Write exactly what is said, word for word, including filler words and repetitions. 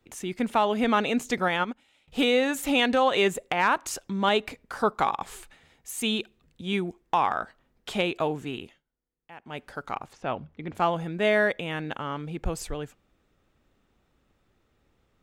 So you can follow him on Instagram. His handle is at Mike Kurkov, C U R K O V, at Mike Kurkov. So you can follow him there, and um, he posts really